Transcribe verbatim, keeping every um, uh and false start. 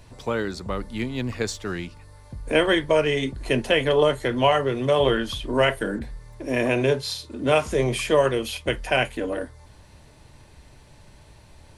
Players about Union history. Everybody can take a look at Marvin Miller's record, and it's nothing short of spectacular.